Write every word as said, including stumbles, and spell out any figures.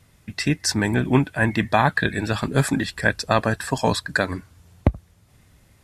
Qualitätsmängel und ein Debakel in Sachen Öffentlichkeitsarbeit vorausgegangen.